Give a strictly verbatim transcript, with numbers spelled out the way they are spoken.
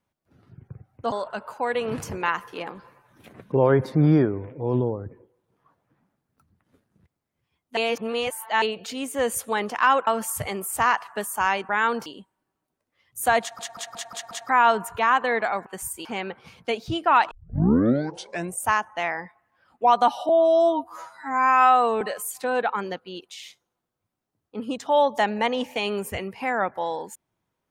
According to Matthew. Glory to you, O Lord. Jesus went out and sat beside round him. Such crowds gathered over to see him that he got and sat there, while the whole crowd stood on the beach. And he told them many things in parables.